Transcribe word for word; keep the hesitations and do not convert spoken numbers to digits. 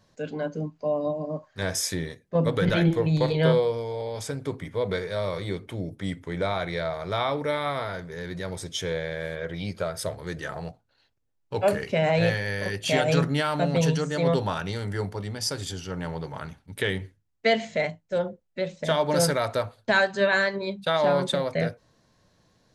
tornato un po', Eh sì, un po' vabbè dai, por- bellino. porto, sento Pippo, vabbè, ah, io, tu, Pippo, Ilaria, Laura, e vediamo se c'è Rita, insomma, vediamo. Ok, Ok, eh, ok, ci va aggiorniamo, ci aggiorniamo benissimo. domani, io invio un po' di messaggi, ci aggiorniamo domani, ok? Perfetto, Ciao, buona perfetto. serata. Ciao Giovanni, ciao Ciao, anche a ciao a te. te.